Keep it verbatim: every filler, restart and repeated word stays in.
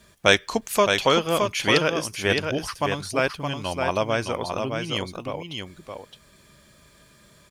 Weil Kupfer Weil teurer Kupfer und schwerer teurer ist, und schwerer werden Hochspannungsleitungen normalerweise aus Aluminium, aus Aluminium gebaut. gebaut.